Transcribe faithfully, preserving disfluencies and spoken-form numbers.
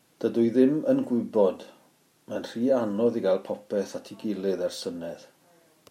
Dydw i ddim yn gwybod. Mae'n rhy anodd i gael popeth at ei gilydd ers synedd.